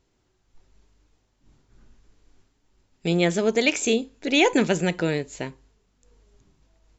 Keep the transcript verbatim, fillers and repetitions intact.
меня зовут алексей приятно познакомиться